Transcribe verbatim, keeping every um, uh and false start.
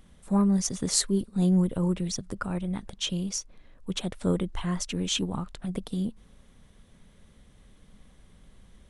formless as the sweet languid odours of the garden at the Chase, which had floated past her as she walked by the gate.